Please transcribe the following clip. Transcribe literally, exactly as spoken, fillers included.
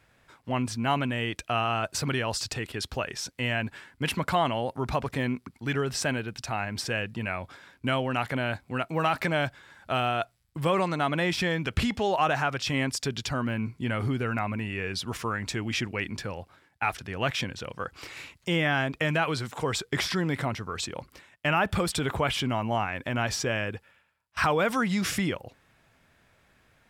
wanted to nominate uh, somebody else to take his place. And Mitch McConnell, Republican leader of the Senate at the time, said, you know, no, we're not gonna, we're not, we're not gonna uh, vote on the nomination. The people ought to have a chance to determine, you know, who their nominee is, referring to we should wait until after the election is over. And and that was, of course, extremely controversial. And I posted a question online and I said, however you feel,